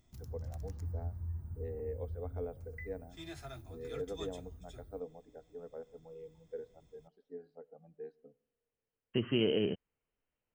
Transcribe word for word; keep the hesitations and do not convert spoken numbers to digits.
se pone la música, eh, o se bajan las persianas. Eh, es lo que llamamos una caza domótica, así que me parece muy, muy interesante. No sé si es exactamente esto. Sí, sí, eh,